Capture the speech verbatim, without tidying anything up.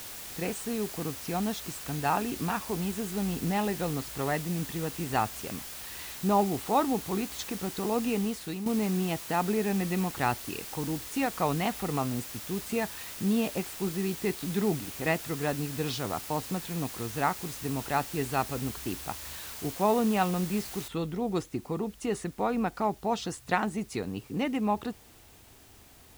tresaju korupcionaški skandali, mahom izazvani nelegalno sprovedenim privatizacijama. Na ovu formu političke patologije nisu imune ni etablirane demokratije. Korupcija kao neformalna institucija nije ekskluzivitet drugih retrogradnih država, posmatrano kroz rakurs demokratije zapadnog tipa. U kolonijalnom diskursu o drugosti korupcija se poima kao pošast tranzicionih, nedemokratskih